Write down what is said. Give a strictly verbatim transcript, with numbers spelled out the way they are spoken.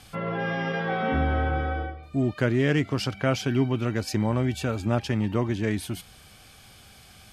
U karijeri košarkaša Ljubodraga Simonovića značajni događaji su